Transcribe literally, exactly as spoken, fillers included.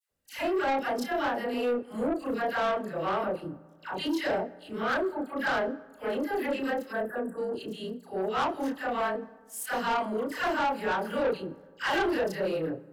थैव पञ्चवादने मूकुर्वतां गवामपि अपि च इमान् कुक्कुटान् क्वणितघटिवत् वर्तन्तु इति को वा पृष्टवान्? सः मूर्खः व्याघ्रोऽपि अलं गर्जनेन।